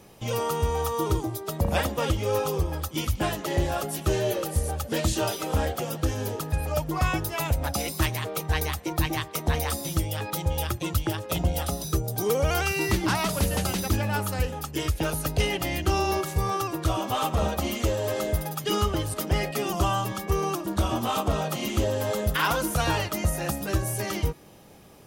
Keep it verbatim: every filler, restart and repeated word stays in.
Yo, fine boy yo, if man dey activate, make sure you hide your bill. So kwanya, itaya, itaya, itaya, itaya, inuya, inuya, inuya, inuya. Oi, I was saying that kapela say, if you're skinny no food, come my body yeah. Do it to make you humble, come my body yeah. Outside is expensive.